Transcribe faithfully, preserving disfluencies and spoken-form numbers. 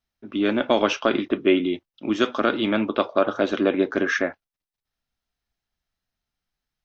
Бияне агачка илтеп бәйли, үзе коры имән ботаклары хәзерләргә керешә.